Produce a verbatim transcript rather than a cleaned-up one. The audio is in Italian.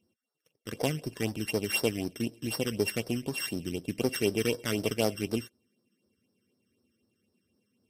Per quanti complici avesse avuti, gli sarebbe stato impossibile di procedere al dragaggio del